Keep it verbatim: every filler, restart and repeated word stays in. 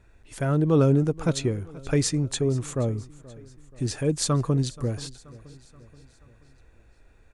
He found him alone in the patio, pacing to and fro, his head sunk on his breast.